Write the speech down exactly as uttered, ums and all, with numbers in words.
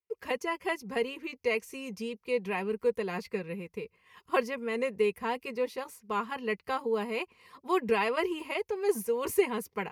ہم کھچا کھچ بھری ہوئی ٹیکسی جیپ کے ڈرائیور کو تلاش کر رہے تھے اور جب میں نے دیکھا کہ جو شخص باہر لٹکا ہوا ہے وہ ڈرائیور ہی ہے تو میں زور سے ہنس پڑا۔